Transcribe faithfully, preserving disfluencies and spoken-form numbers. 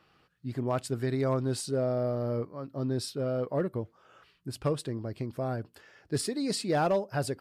You can watch the video on this uh, on, on this uh, article, this posting by King five. The city of Seattle has a